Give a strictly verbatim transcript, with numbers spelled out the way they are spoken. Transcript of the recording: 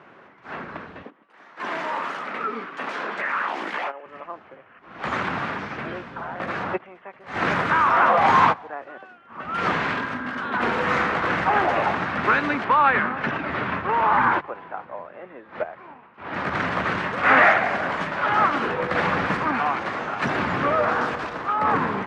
I was in a hump there. fifteen seconds. After that end. Friendly fire! Put a shot all in his back.